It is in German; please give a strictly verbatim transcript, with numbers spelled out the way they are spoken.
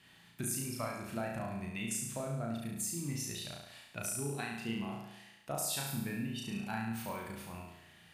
beziehungsweise vielleicht auch in den nächsten Folgen, weil ich bin ziemlich sicher, dass so ein Thema, das schaffen wir nicht in einer Folge von